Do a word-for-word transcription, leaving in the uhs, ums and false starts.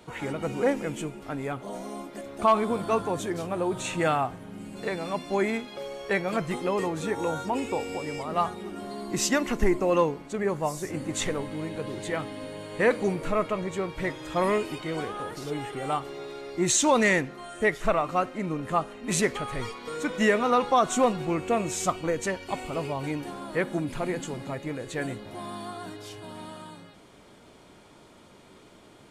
phiền là cái tụi em em chú anh em khang cái hun câu tổ sự ngang lâu chia em ngang bôi em ngang dịch lâu lâu dịch lâu mang tổ bọn em mà là ít xem thật thấy to lâu chú bây vàng sẽ in tích chế lâu tụi em cái tụi chia he cùng thara trăng cái chuyện phek thar ít kêu lại tổ tụi em phiền là ít số nên phek thara khát in đun khát ít dịch thật thấy chú tiếng ngang lâu pa chuan bul trăng sạc lệ chế áp phá vàng in he cùng thari chuan khai tiếng lệ chế này